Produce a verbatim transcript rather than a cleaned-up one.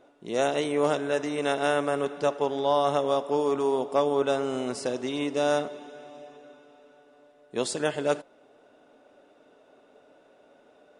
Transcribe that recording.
يا أيها الذين آمنوا اتقوا الله وقولوا قولا سديدا يصلح لكم